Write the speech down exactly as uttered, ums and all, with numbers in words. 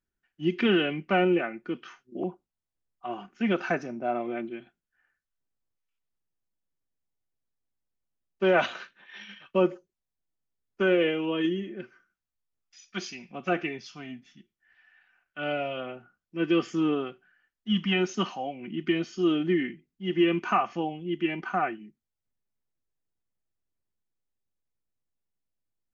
一个人搬两个图啊，这个太简单了，我感觉。对啊，我对我一不行，我再给你出一题，呃，那就是一边是红，一边是绿，一边怕风，一边怕雨。